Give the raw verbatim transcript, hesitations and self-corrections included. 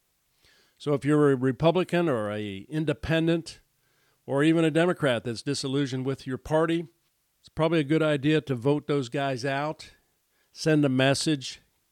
So if you're a Republican or a independent or even a Democrat that's disillusioned with your party, it's probably a good idea to vote those guys out, send a message,